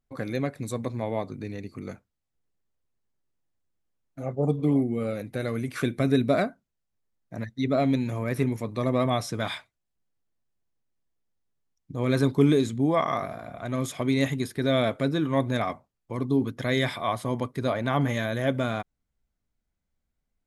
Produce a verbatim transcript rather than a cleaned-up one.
اكلمك نظبط مع بعض الدنيا دي كلها. انا برضو آه، انت لو ليك في البادل بقى، انا دي بقى من هواياتي المفضله بقى مع السباحه. اللي هو لازم كل اسبوع آه، انا واصحابي نحجز كده بادل ونقعد نلعب، برضو بتريح اعصابك كده. اي نعم هي لعبه